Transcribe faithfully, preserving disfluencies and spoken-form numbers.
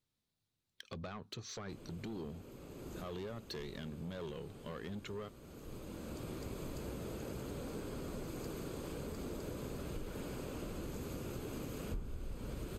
About to fight the duel, Haliate and Melo are interrupted.